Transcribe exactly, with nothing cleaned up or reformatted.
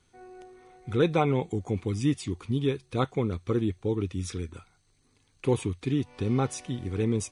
Gledano u kompoziciju knjige tako na prvi pogled izgleda. To su tri tematski i vremenski